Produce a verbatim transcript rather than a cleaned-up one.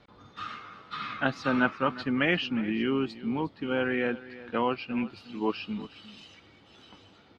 As an approximation we used multivariate Gaussian distribution.